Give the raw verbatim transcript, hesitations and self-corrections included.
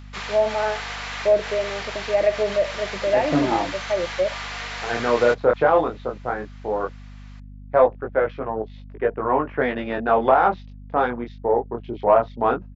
coma porque no se consigue recuperar y no de fallecer. I know that's a challenge sometimes for health professionals to get their own training in. Now, last time we spoke, which was last month,